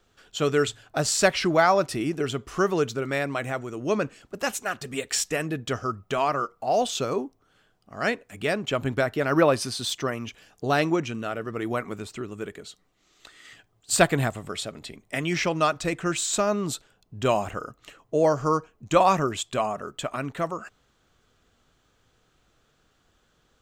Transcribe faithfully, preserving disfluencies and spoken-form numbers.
So there's a sexuality, there's a privilege that a man might have with a woman, but that's not to be extended to her daughter also. All right, again, jumping back in, I realize this is strange language and not everybody went with us through Leviticus. Second half of verse seventeen, and you shall not take her son's daughter or her daughter's daughter to uncover